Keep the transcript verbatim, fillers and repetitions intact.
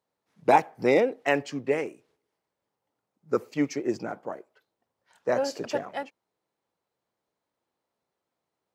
back then and today, the future is not bright. That's but, the challenge. But,